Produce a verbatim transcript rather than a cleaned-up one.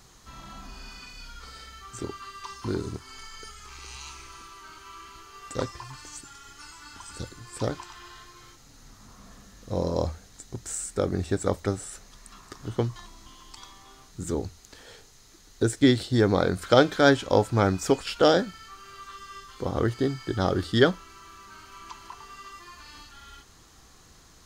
So. Zack. Zack. Zack. Oh, ups, da bin ich jetzt auf das gekommen. So. Jetzt gehe ich hier mal in Frankreich auf meinem Zuchtstall. Wo habe ich den? Den habe ich hier.